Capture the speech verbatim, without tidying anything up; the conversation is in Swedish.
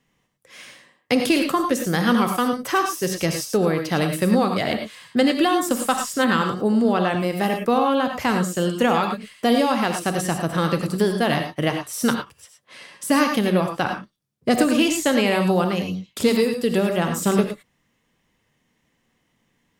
En killkompis till mig, han har fantastiska storytelling-förmågor. Men ibland så fastnar han och målar med verbala penseldrag där jag helst hade sett att han hade gått vidare rätt snabbt. Så här kan det låta. Jag tog hissen ner en våning, klev ut ur dörren som luktade